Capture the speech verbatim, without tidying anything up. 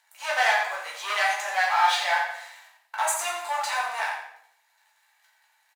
Hier wäre im Grunde jeder hinter deinem Arsch her. Aus dem Grund haben wir...